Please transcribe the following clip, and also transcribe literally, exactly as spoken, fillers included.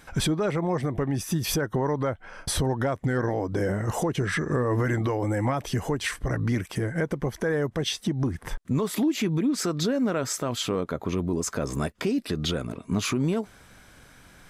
Сюда же можно поместить всякого рода суррогатные роды. Хочешь в арендованной матке, хочешь в пробирке. Это, повторяю, почти быт. Но случай Брюса Дженнера, ставшего, как уже было сказано, Кейтли Дженнер, нашумел.